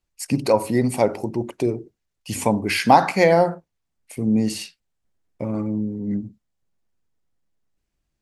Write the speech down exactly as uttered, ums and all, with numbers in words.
Es gibt auf jeden Fall Produkte, die vom Geschmack her für mich ähm,